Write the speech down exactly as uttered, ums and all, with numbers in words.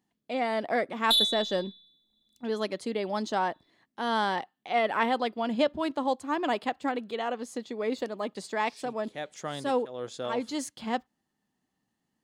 and or half the session. It was like a two day one shot. Uh, and I had like one hit point the whole time, and I kept trying to get out of a situation and like distract she someone. Kept trying so to kill herself. I just kept